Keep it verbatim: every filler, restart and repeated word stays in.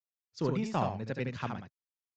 ส่วนที่สองเนี่ยจะเป็นคำ